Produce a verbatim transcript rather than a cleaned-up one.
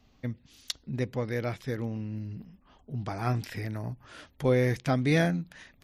de poder hacer un, un balance, ¿no? Pues también